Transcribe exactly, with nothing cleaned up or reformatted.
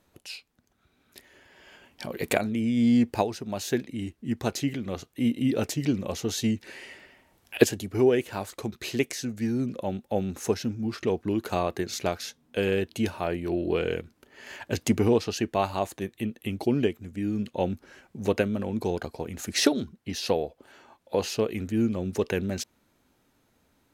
Jeg vil gerne lige pause mig selv i, i, partiklen og, i, i artiklen og så sige, altså de behøver ikke have haft komplekse viden om, om for eksempel muskler og blodkar og den slags. Øh, de har jo, øh, altså de behøver så set bare have haft en, en, en grundlæggende viden om, hvordan man undgår, at der går infektion i sår, og så en viden om, hvordan man